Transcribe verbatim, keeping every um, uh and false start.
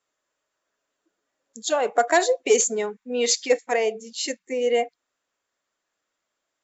джой покажи песню мишки фредди четыре